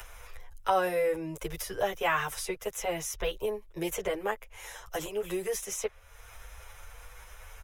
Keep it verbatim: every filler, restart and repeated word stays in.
Og øh, det betyder, at jeg har forsøgt at tage Spanien med til Danmark, og lige nu lykkedes det simpelthen.